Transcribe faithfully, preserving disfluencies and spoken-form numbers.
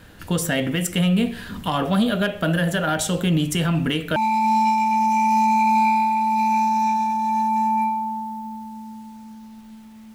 को साइडवेज कहेंगे। और वहीं अगर पंद्रह हज़ार आठ सौ के नीचे हम ब्रेक कर